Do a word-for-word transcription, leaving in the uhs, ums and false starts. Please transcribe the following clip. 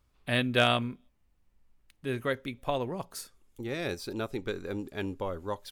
And um, there's a great big pile of rocks. Yeah, it's nothing but, and, and by rocks